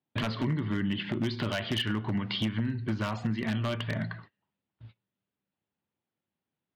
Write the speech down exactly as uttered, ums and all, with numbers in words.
Etwas ungewöhnlich für österreichische Lokomotiven besaßen sie ein Läutwerk.